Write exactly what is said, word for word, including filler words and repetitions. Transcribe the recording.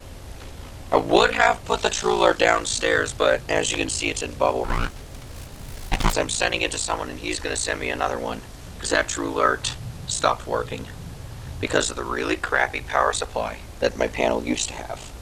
I would have put the Truler downstairs, but as you can see, it's in bubble wrap. Because I'm sending it to someone and he's going to send me another one. Because that TrueAlert stopped working. Because of the really crappy power supply that my panel used to have.